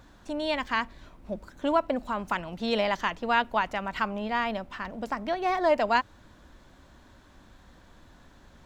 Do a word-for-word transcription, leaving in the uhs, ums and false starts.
ที่นี่นะคะผมเรียกว่าเป็นความฝันของพี่เลยล่ะค่ะที่ว่ากว่าจะมาทำนี้ได้เนี่ยผ่านอุปสรรคเยอะแยะเลยแต่ว่า